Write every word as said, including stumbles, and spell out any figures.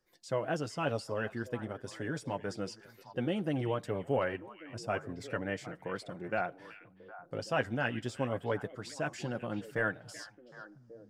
So as a side hustler, if you're thinking about this for your small business, the main thing you want to avoid, aside from discrimination, of course, don't do that. But aside from that, you just want to avoid the perception of unfairness.